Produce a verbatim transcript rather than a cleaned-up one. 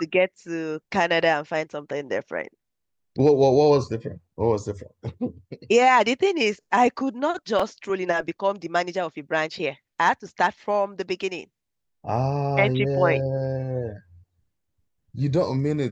to get to Canada and find something different. What, what, what was different? What was different? Yeah, the thing is, I could not just stroll in and become the manager of a branch here. I had to start from the beginning. Ah, Entry point. yeah. You don't mean it